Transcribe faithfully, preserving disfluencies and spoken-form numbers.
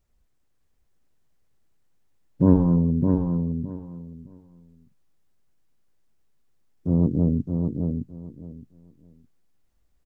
うん、うん、うん、うん、うん、うん、うん、うん、うん、